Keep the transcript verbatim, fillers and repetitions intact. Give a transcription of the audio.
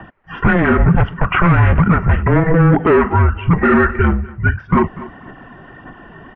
Stan is portrayed as a normal, average American mixed-up